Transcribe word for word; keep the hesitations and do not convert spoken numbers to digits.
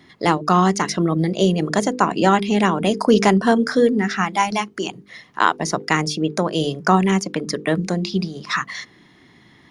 แล้วก็จากชมรมนั่นเองเนี่ยมันก็จะต่อยอดให้เราได้คุยกันเพิ่มขึ้นนะคะได้แลกเปลี่ยนอ่าประสบการณ์ชีวิตตัวเองก็น่าจะเป็นจุดเริ่มต้นที่ดีค่ะ